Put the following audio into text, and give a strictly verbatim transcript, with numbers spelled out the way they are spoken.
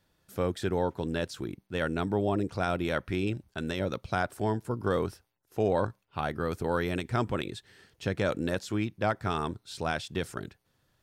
folks at Oracle NetSuite. They are number one in cloud E R P, and they are the platform for growth for high growth oriented companies. Check out netsuite dot com slash different.